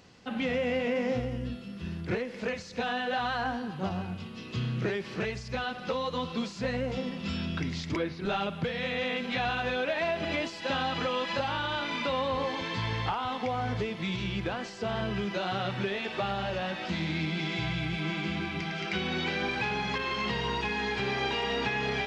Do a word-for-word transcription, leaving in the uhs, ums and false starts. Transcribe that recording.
También refresca el alma, refresca todo tu ser. Cristo es la peña de Oreb que está brotando, agua de vida saludable para ti.